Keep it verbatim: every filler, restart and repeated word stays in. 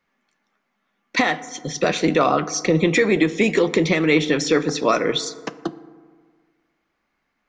Pets, especially dogs, can contribute to fecal contamination of surface waters.